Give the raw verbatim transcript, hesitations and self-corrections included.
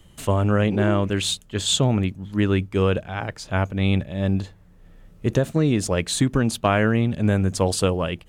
fun right now. There's just so many really good acts happening, and it definitely is like super inspiring. And then it's also like